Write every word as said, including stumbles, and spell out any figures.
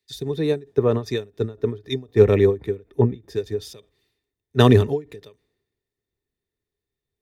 semmoisen jännittävän asian, että nämä tämmöiset immateriaalioikeudet on itse asiassa, nämä on ihan oikeita.